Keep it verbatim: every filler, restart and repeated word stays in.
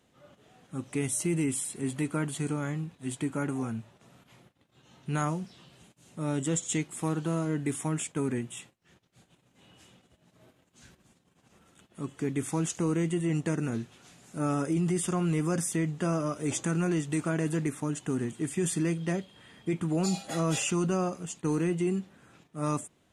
Okay, see this S D card zero and S D card one. Now uh, just check for the default storage. Okay, default storage is internal. Uh, in this ROM never set the external S D card as a default storage. If you select that, it won't uh, show the storage in uh,